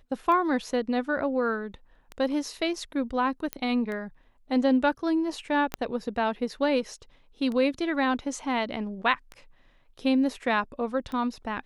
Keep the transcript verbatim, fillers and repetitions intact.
The farmer said never a word, but his face grew black with anger, and unbuckling the strap that was about his waist, he waved it around his head, and whack came the strap over Tom's back.